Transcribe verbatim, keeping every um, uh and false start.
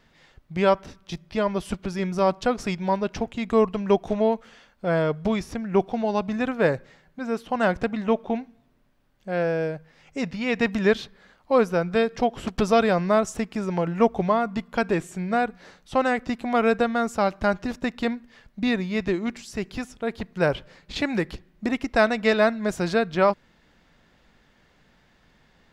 Biat ciddi anlamda sürprize imza atacaksa idmanda çok iyi gördüm Lokum'u. Ee, bu isim Lokum olabilir ve bize son ayakta bir Lokum e, hediye edebilir. O yüzden de çok sürpriz arayanlar sekiz numaralı Lokum'a dikkat etsinler. Son ayakta iki numaralı Redemens alternatif tekim bir, yedi, üç, sekiz rakipler. Şimdi bir iki tane gelen mesaja cevap